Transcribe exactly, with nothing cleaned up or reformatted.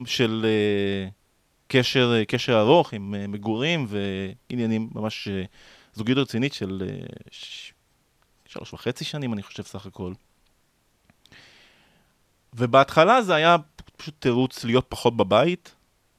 של קשר, קשר ארוך עם מגורים ועניינים ממש זוגיות רצינית של שלוש וחצי שנים, אני חושב סך הכל. ובהתחלה זה היה פשוט תירוץ להיות פחות בבית,